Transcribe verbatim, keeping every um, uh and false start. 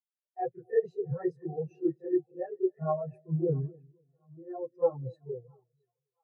After finishing high school, she attended Connecticut College for Women, a Yale Drama School.